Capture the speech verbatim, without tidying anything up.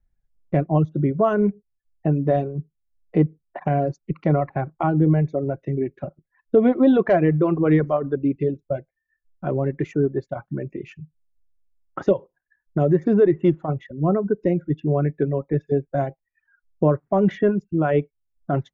can also be one, and then it has it cannot have arguments or nothing returned. So we, we'll look at it. Don't worry about the details, but I wanted to show you this documentation. So now this is the receive function. One of the things which you wanted to notice is that for functions like const